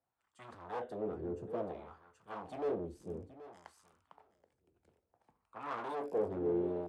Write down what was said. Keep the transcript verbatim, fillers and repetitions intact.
轉頭咧整個男友出翻嚟啊！又唔知咩回事，唔知咩回事。咁啊，呢一個係